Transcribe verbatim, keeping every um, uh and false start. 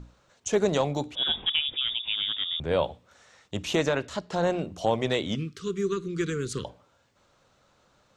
최근 영국 피해자인데요. 이 피해자를 탓하는 범인의 인터뷰가 공개되면서